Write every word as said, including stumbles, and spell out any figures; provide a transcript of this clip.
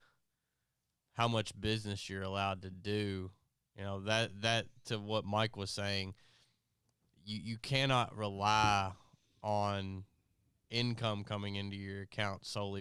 how much business you're allowed to do. You know, that that to what Mike was saying, you you cannot rely on income coming into your account solely